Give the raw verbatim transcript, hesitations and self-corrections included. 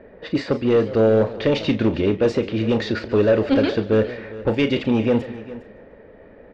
Szli sobie do części drugiej, bez jakichś większych spoilerów, mhm. tak żeby powiedzieć mniej więcej